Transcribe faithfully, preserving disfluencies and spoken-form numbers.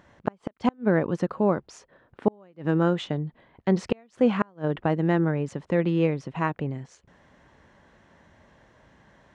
By September it was a corpse, void of emotion, and scarcely hallowed by the memories of thirty years of happiness.